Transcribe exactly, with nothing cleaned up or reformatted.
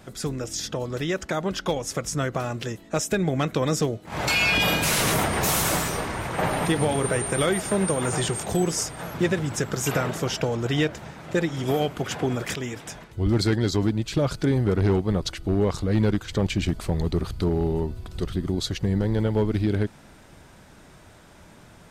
Ein besonders Stahlried gab und Gas für das neue Bändli. Es ist dann momentan so. Die Bauarbeiten laufen und alles ist auf Kurs, wie der Vizepräsident von Stahlried, der Ivo Apogspun, erklärt. Wir sagen, so wird nicht schlecht drin. Wir hier oben hat das Gespur einen kleinen Rückstand gefangen durch die, durch die grossen Schneemengen, die wir hier haben.